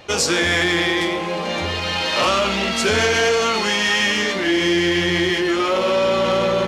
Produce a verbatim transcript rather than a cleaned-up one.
Until we meet again.